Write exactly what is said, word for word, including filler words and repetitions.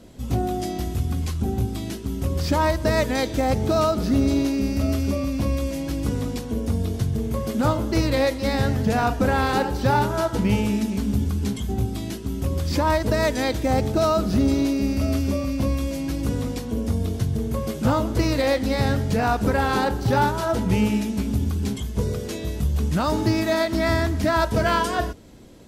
Sai bene che è così, non dire niente, abbracciami. Sai bene che è così, non dire niente, abbracciami. Non dire niente, abbracciami.